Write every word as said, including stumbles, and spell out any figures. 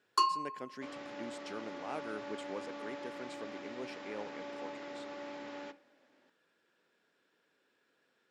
in the country to produce German lager, which was a great difference from the English ale and porters.